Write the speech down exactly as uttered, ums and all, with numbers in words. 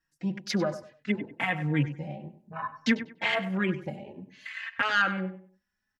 speak to us through everything, through everything. Um,